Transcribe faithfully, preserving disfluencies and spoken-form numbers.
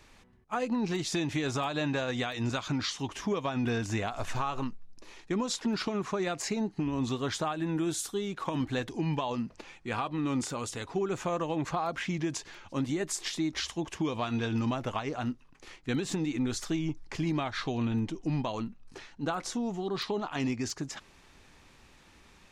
Eigentlich sind wir Saarländer ja in Sachen Strukturwandel sehr erfahren. Wir mussten schon vor Jahrzehnten unsere Stahlindustrie komplett umbauen. Wir haben uns aus der Kohleförderung verabschiedet und jetzt steht Strukturwandel Nummer drei an. Wir müssen die Industrie klimaschonend umbauen. Dazu wurde schon einiges getan.